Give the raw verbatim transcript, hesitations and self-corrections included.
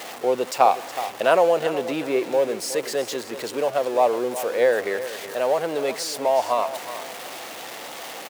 or the top. And I don't want him to deviate more than six inches because we don't have a lot of room for error here. And I want him to make small hop.